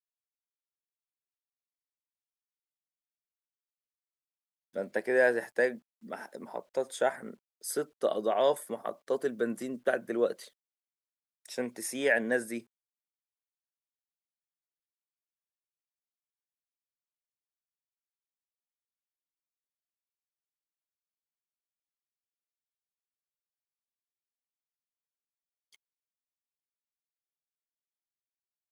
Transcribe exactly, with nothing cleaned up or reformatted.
فأنت كده هتحتاج مح محطات شحن ست أضعاف محطات البنزين بتاعة دلوقتي، عشان تسيع الناس دي.